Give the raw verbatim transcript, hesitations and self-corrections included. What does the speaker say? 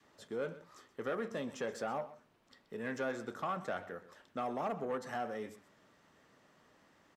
That's good. If everything checks out, it energizes the contactor. Now, a lot of boards have a